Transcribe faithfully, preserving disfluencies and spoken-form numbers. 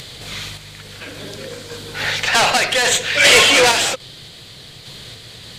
Now, I guess if you ask